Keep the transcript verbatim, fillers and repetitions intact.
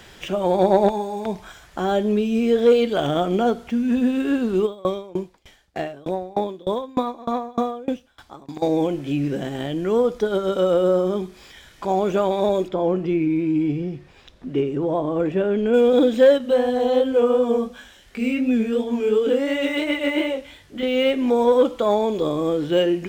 sans admirer la nature et rendre hommage à mon divin auteur. Quand j'entendis des voix jeunes et belles qui murmuraient des mots tendres et